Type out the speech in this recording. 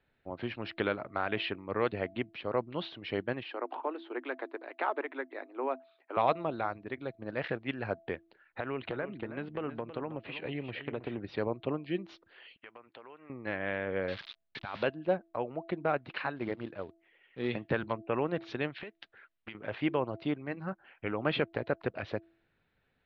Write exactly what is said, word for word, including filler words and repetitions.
ومفيش مشكلة، لأ معلش المرة دي هتجيب شراب نُص مش هيبان الشراب خالص، ورجلك هتبقى كعب رجلك يعني اللي هو العضمة اللي عند رجلك من الآخر دي اللي هتبان. حلو الكلام. بالنسبة للبنطلون مفيش أي مشكلة تلبس يا بنطلون جينز يا بنطلون آه، بتاع بدلة، أو ممكن بقى أديك حل جميل قوي. ايه أنت البنطلون السليم فيت بيبقى فيه بناطيل منها القماشة بتاعتها بتبقى ست